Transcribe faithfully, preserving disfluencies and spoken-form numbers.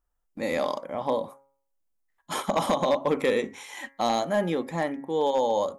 没有。然后，OK，啊、那你有看过